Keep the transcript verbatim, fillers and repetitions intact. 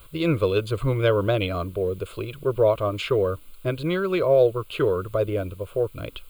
The invalids, of whom there were many on board the fleet, were brought on shore, and nearly all were cured by the end of a fortnight.